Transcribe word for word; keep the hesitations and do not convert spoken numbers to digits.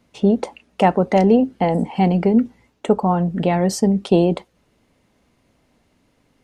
Heat, Capotelli and Hennigan took on Garrison, Cade.